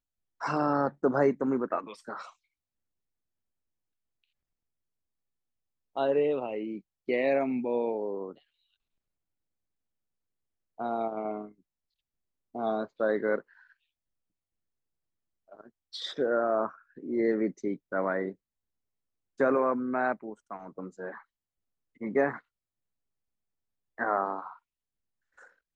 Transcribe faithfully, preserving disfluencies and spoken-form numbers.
हाँ तो भाई तुम ही बता दो उसका। अरे भाई, कैरम बोर्ड। हाँ। हाँ, स्ट्राइकर। अच्छा, ये भी ठीक था भाई। चलो अब मैं पूछता हूँ तुमसे। ठीक है। हाँ।